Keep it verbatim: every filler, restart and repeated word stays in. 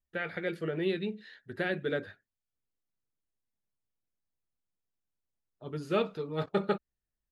بتاع الحاجه الفلانيه دي بتاعت بلادها. اه بالظبط